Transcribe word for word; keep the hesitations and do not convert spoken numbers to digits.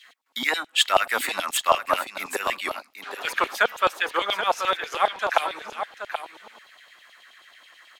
Ihr starker Finanzpartner in der Region. Das Konzept, was der Bürgermeister gesagt hat, kam